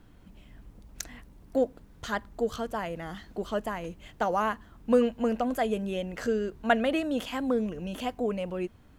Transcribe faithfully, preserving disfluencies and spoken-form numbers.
กูพัดกูเข้าใจนะกูเข้าใจแต่ว่ามึงมึงต้องใจเย็นๆคือมันไม่ได้มีแค่มึงหรือมีแค่กูในบริ